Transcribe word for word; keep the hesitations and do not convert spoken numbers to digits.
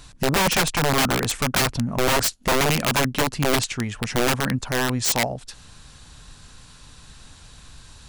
The Winchester murder is forgotten amongst the many other guilty mysteries which are never entirely solved.